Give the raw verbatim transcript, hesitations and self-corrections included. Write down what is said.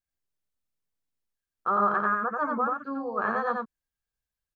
اه انا عامة برضو انا